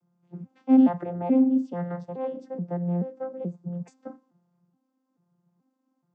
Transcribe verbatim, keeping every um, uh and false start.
En la primera edición no se realizó un torneo de dobles mixto.